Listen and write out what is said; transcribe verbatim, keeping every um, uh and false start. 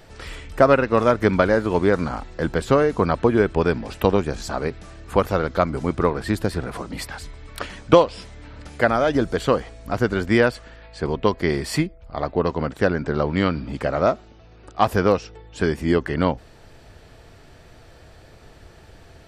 Cabe recordar que en Baleares gobierna el P S O E con apoyo de Podemos, todos ya se sabe, fuerzas del cambio muy progresistas y reformistas. Dos, Canadá y el P S O E. Hace tres días se votó que sí al acuerdo comercial entre la Unión y Canadá. Hace dos se decidió que no